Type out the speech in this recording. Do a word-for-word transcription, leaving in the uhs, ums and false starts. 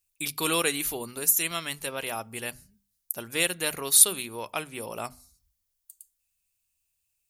Il colore di fondo è estremamente variabile, dal verde al rosso vivo al viola.